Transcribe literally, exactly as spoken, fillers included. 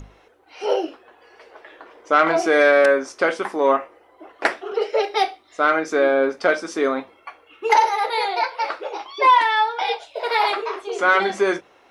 Simon says, touch the floor. Simon says, touch the ceiling. No, I can't. Simon says,